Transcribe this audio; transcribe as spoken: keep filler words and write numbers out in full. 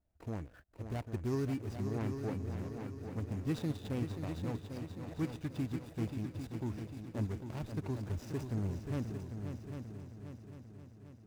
Point. Adaptability is more important. When conditions change without notice, quick strategic thinking is crucial, and with obstacles consistently impending,